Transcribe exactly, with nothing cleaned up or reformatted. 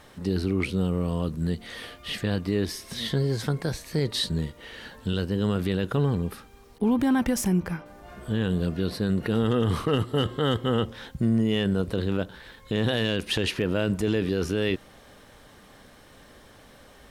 Jest różnorodny, świat jest, świat jest fantastyczny, dlatego ma wiele kolorów. Ulubiona piosenka? Jaka piosenka? Nie, no to chyba, ja, ja prześpiewałem tyle piosenek.